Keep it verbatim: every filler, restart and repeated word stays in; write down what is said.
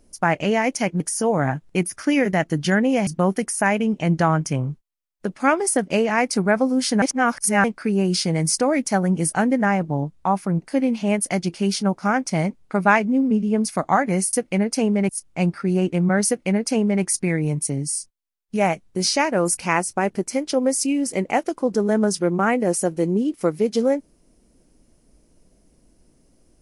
by A I techniques Sora, it's clear that the journey is both exciting and daunting. The promise of A I to revolutionize content creation and storytelling is undeniable. Offering could enhance educational content, provide new mediums for artists of entertainment, and create immersive entertainment experiences. Yet, the shadows cast by potential misuse and ethical dilemmas remind us of the need for vigilance